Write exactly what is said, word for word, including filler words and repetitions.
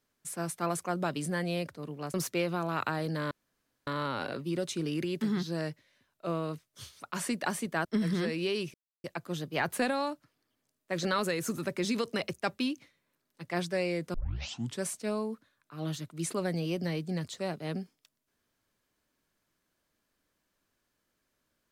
sa stala skladba Vyznanie, ktorú vlastne spievala aj na, na výročí Líry, uh-huh. takže uh, asi, asi tá, uh-huh. takže je ich akože viacero, takže naozaj sú to také životné etapy a každá je to súčasťou, ale že vyslovene jedna jediná, čo ja viem,